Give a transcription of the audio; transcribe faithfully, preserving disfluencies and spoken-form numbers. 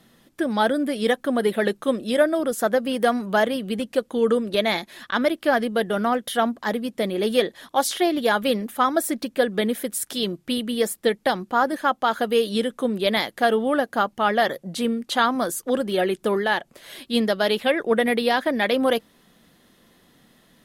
மருந்து இறக்குமதிகளுக்கும் இருநூறு சதவீதம் வரி விதிக்கக்கூடும் என அமெரிக்க அதிபர் டொனால்டு டிரம்ப் அறிவித்த நிலையில் ஆஸ்திரேலியாவின் pharmaceutical benefit scheme B B S திட்டம் பாதுகாப்பாகவே இருக்கும் என கருவூல காப்பாளர் ஜிம் சாமஸ் உறுதியளித்துள்ளார். இந்த வரிகள் உடனடியாக நடைமுறை